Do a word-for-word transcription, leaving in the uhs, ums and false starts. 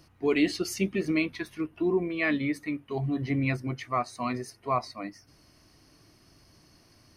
Por isso, simplesmente estruturo minha lista em torno de minhas motivações e situações.